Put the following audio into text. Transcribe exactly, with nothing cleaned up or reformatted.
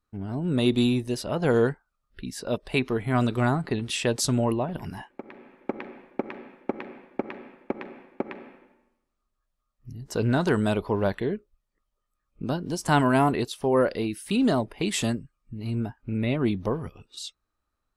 Well, maybe this other piece of paper here on the ground can shed some more light on that. It's another medical record, but this time around it's for a female patient named Mary Burroughs.